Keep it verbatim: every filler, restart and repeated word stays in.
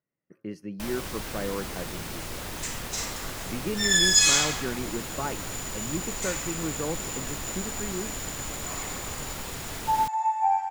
is the year for prioritizing people. Begin your new smile journey with Byte, and you can start seeing results in just two to three weeks.